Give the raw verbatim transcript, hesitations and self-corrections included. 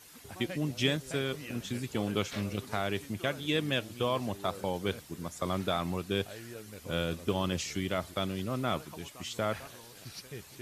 اون جنس اون چیزی که اون داشت اونجا تعریف میکرد یه مقدار متفاوت بود. مثلا در مورد دانشجویی رفتن و اینا نبودش، بیشتر